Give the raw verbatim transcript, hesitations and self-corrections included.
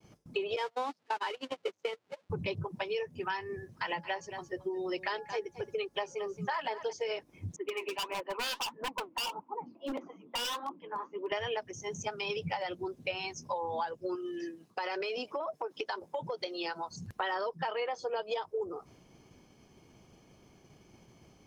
diríamos, camarines decentes, porque hay compañeros que van a la clase de cancha y después tienen clase en sala, entonces se tienen que cambiar de ropa, no contábamos con eso. Y necesitábamos que nos aseguraran la presencia médica de algún T E N S o algún paramédico, porque tampoco teníamos. Para dos carreras solo había uno.